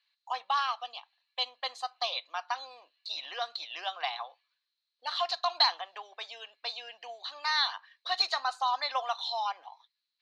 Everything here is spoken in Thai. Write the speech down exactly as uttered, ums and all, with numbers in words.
ออยบ้าปะเนี่ยเป็นเป็นสเตจมาตั้งกี่เรื่องกี่เรื่องแล้วแล้วเขาจะต้องแบ่งกันดูไปยืนไปยืนดูข้างหน้าเพื่อที่จะมาซ้อมในโรงละครเหรอ